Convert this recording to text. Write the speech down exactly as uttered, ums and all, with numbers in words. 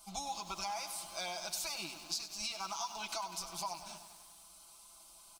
boerenbedrijf. Uh, het vee zit hier aan de andere kant van